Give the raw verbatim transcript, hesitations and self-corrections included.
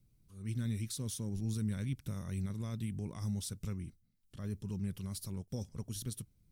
vyhnanie Hyksos-ov z územia Egypta a ich nadvlády bol Ahmose prvý. Pravdepodobne to nastalo po roku tisícpäťstopäťdesiatosem